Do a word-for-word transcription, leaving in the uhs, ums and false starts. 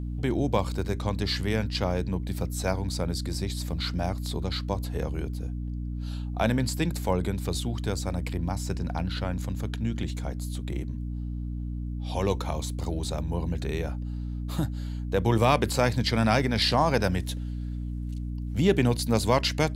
Beobachtete konnte schwer entscheiden, ob die Verzerrung seines Gesichts von Schmerz oder Spott herrührte. Einem Instinkt folgend versuchte er seiner Grimasse den Anschein von Vergnüglichkeit zu geben. »Holocaust-Prosa«, murmelte er. »Der Boulevard bezeichnet schon ein eigenes Genre damit. Wir benutzen das Wort spöttisch.